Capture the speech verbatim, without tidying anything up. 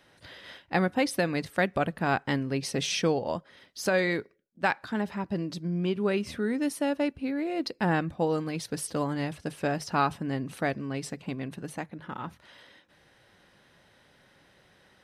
and replaced them with Fred Boddicker and Lisa Shaw. So that kind of happened midway through the survey period. Um, Paul and Lisa were still on air for the first half, and then Fred and Lisa came in for the second half.